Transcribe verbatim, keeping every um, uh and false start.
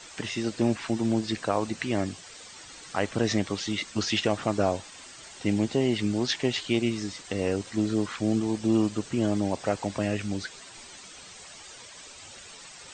precisa ter um fundo musical de piano. Aí, por exemplo, o System of a Down tem muitas músicas que eles é, utilizam o fundo do, do piano para acompanhar as músicas.